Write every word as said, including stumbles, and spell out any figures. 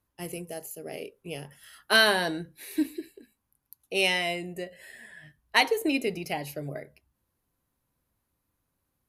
I think that's the right, yeah. Um, and I just need to detach from work.